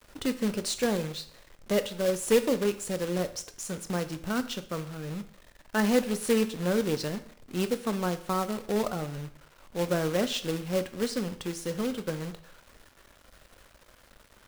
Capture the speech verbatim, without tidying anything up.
I do think it strange that though several weeks had elapsed since my departure from home, I had received no letter either from my father or Owen, although Rashleigh had written to Sir Hildebrand